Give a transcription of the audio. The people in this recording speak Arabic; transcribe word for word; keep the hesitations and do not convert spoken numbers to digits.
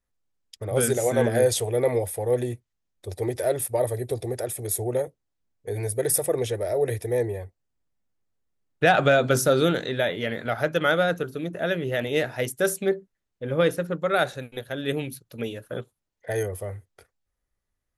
انا قصدي لو بس انا معايا شغلانه موفره لي تلتمية الف، بعرف اجيب تلتمية الف بسهوله، بالنسبه لي السفر مش هيبقى اول اهتمام يعني. لا ب- بس اظن لا، يعني لو حد معاه بقى ثلاثمية الف يعني ايه هيستثمر اللي هو يسافر بره عشان يخليهم ستمية، فاهم؟ ايوه فاهم.